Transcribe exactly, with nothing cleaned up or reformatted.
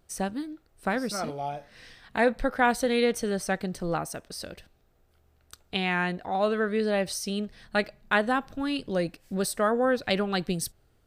seven, five it's or six. Not a lot. I procrastinated to the second to last episode. And all the reviews that I've seen, like at that point, like with Star Wars, I don't like being